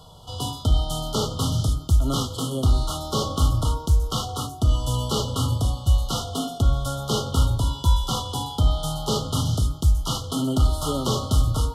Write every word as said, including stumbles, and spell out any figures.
I know you can hear me. I know you can feel me.